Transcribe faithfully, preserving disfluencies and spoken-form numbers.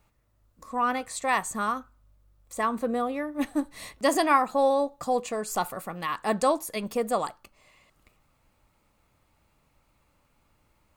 Chronic stress, huh? Sound familiar? Doesn't our whole culture suffer from that? Adults and kids alike.